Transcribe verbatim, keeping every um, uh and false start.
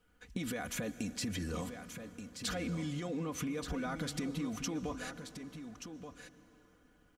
I hvert fald indtil videre. Tre millioner flere polakker stemte i oktober.